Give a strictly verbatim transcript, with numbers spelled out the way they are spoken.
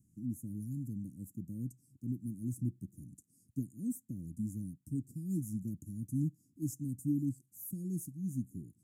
Uferleinwände aufgebaut, damit man alles mitbekommt. Der Aufbau dieser Pokalsiegerparty ist natürlich volles Risiko.